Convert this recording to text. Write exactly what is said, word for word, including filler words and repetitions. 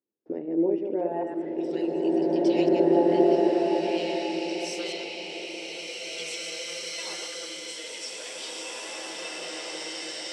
My hair moisturized.